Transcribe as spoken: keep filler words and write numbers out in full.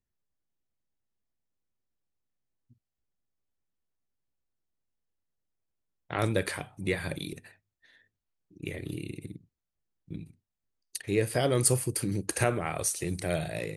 عندك حق، دي حقيقة. يعني هي فعلا صفوة المجتمع. اصل انت